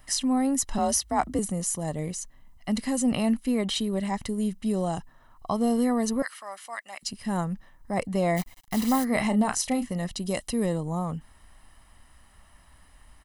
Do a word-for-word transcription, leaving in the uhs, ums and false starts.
Next morning's post brought business letters, and Cousin Anne feared she would have to leave Beulah, although there was work for a fortnight to come, right there, and Margaret had not strength enough to get through it alone.